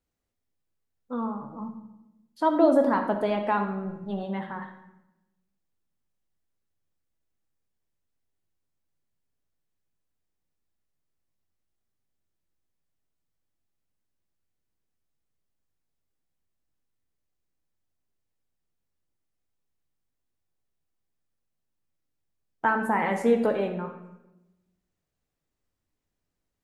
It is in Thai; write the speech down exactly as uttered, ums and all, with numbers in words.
อ๋อชอบดูสถาปัตยกรรมอย่างนี้ไหมคะตามสายอาชีพตัวเองเนาะ